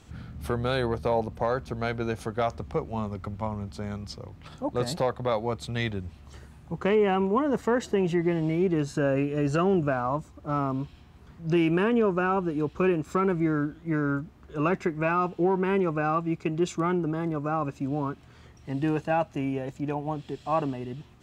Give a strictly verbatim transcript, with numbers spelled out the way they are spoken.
familiar with all the parts, or maybe they forgot to put one of the components in. So okay. let's talk about what's needed. Okay, um, one of the first things you're going to need is a, a zone valve. Um, the manual valve that you'll put in front of your, your electric valve or manual valve, you can just run the manual valve if you want and do without the, uh, if you don't want it automated.